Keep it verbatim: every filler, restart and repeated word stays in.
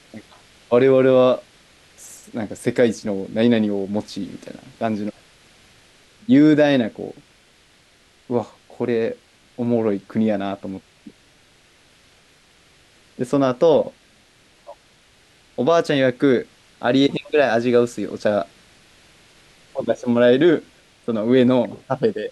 なんか我々は、なんか世界一の何々を持ち、みたいな感じの、雄大な、こう、うわ、これ、おもろい国やなと思って。で、その後、おばあちゃん曰く、ありえへんぐらい味が薄いお茶を出してもらえる、その上のカフェで、